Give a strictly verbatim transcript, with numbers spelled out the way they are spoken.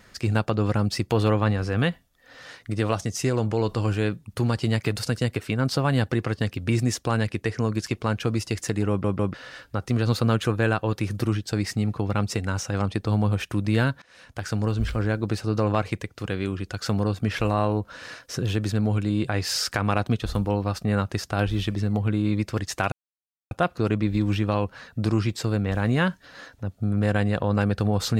nápadov v rámci pozorovania Zeme, kde vlastne cieľom bolo toho, že tu máte nejaké, dostanete nejaké financovanie a pripravte nejaký biznis plán, nejaký technologický plán, čo by ste chceli robiť. Rob, nad tým, že som sa naučil veľa o tých družicových snímkov v rámci NASA, v rámci toho môjho štúdia, tak som rozmýšľal, že ako by sa to dalo v architektúre využiť. Tak som rozmýšľal, že by sme mohli aj s kamarátmi, čo som bol vlastne na tej stáži, že by sme mohli vytvoriť start ktorý by využíval družicové merania, merania o najmä tomu o slnečnom